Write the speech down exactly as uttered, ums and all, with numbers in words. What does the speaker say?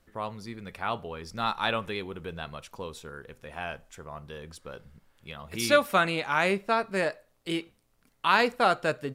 problems, even the Cowboys. Not, I don't think it would have been that much closer if they had Trevon Diggs, but you know, he... It's so funny. I thought that it. I thought that the